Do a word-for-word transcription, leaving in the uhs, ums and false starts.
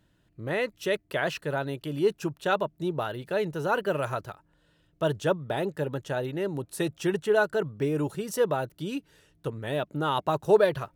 मैं cheque cash कराने के लिए चुपचाप अपनी बारी का इंतज़ार कर रहा था, पर जब बैंक कर्मचारी ने मुझसे चिड़चिड़ा कर बेरुखी से बात की तो मैं अपना आपा खो बैठा।